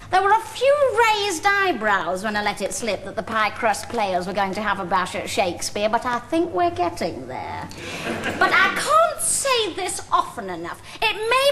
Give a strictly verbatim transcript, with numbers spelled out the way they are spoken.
There were a few raised eyebrows when I let it slip that the pie crust players were going to have a bash at Shakespeare, but I think we're getting there. But I can't say this often enough. It may